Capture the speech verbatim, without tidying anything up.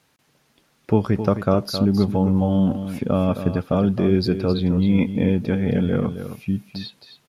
Pour Rita Katz, le gouvernement fédéral des États-Unis est derrière leur fuite.